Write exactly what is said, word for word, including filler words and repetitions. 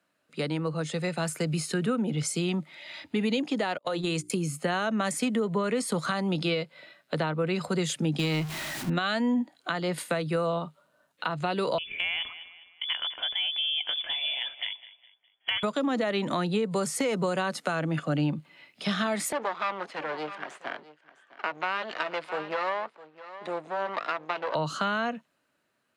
یعنی مکاشفه فصل بیست و دو میرسیم، میبینیم که در آیه سیزده مسیح دوباره سخن میگه و درباره خودش میگه من الف و یا، اول و آخر. واقع ما در این آیه با سه عبارت برمیخوریم که هر سه با هم مترادف هستند. اول الف و یا، دوم اول و آخر